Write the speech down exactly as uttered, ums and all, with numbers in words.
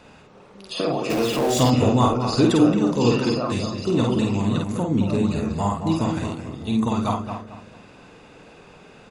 桑普話：佢做呢一個決定都有另外一方面嘅人話呢個係唔應該㗎。